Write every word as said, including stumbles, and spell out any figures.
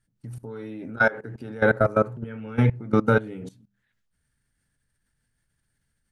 que foi na época que ele era casado com minha mãe, cuidou da gente.